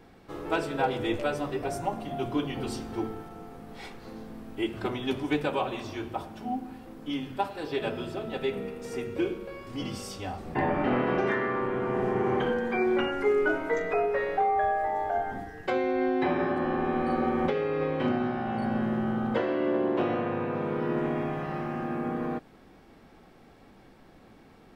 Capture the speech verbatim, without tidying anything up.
Pas une arrivée, pas un déplacement qu'il ne connut aussitôt. Et comme il ne pouvait avoir les yeux partout, il partageait la besogne avec ses deux miliciens.